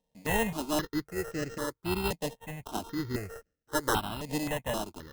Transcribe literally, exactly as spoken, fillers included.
दोन हजार एकवीस वर्षात पूर्व पश्चिम खाती हे हे बारावे जिल्हे तयार केले.